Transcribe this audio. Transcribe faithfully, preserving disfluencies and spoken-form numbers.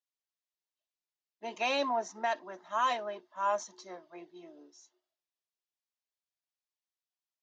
The game was met with highly positive reviews.